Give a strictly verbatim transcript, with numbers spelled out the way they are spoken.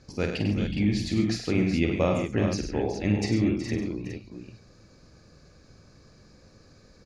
that can be used to explain the above principles intuitively.